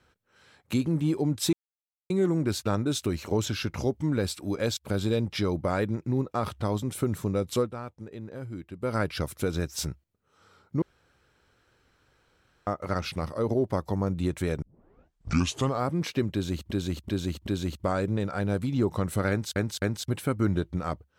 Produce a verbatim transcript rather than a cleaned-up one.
Gegen die Umzingelung des Landes durch russische Truppen lässt U S-Präsident Joe Biden nun achttausendfünfhundert Soldaten in erhöhte Bereitschaft versetzen. Nur rasch nach Europa kommandiert werden. Gestern Abend stimmte sich, sich, sich, sich Biden in einer Videokonferenz mit Verbündeten ab.